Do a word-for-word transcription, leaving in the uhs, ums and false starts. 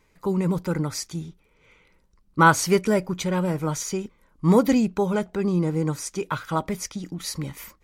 kou nemotorností. Má světlé kučeravé vlasy, modrý pohled plný nevinnosti a chlapecký úsměv.